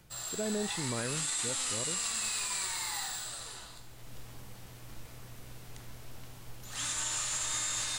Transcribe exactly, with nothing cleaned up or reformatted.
Did I mention Myra, Jeff's daughter?